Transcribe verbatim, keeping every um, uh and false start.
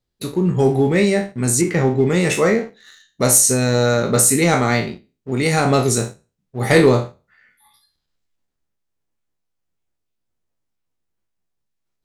تكون هجومية، مزيكا هجومية شوية، بس آه، بس ليها معاني وليها مغزى وحلوة.